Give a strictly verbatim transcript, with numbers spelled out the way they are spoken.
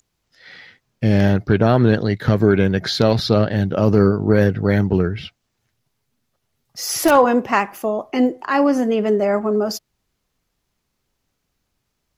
and predominantly covered in Excelsa and other red ramblers. So impactful. And I wasn't even there when most